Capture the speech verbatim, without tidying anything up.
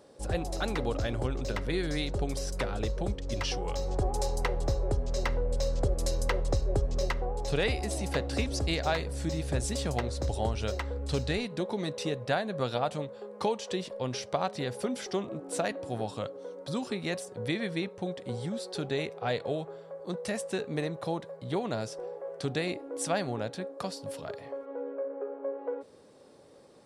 ein Angebot einholen unter w w w punkt scali punkt insure. Today ist die Vertriebs-A I für die Versicherungsbranche. Today dokumentiert deine Beratung, coacht dich und spart dir fünf Stunden Zeit pro Woche. Besuche jetzt w w w punkt use today punkt i o und teste mit dem Code Jonas Today zwei Monate kostenfrei.